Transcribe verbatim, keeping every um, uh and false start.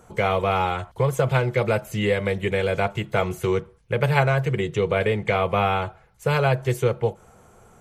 กล่าวว่าความสัมพันธ์กับรัสเซียแม้นอยู่ในระดับที่ต่ำสุดและประธานาธิบดีโจไบเดนกล่าวว่าสหรัฐจะช่วยปก